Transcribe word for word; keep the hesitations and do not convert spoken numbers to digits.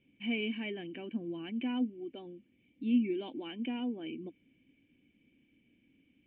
戲係能夠同玩家互動，以娛樂玩家為目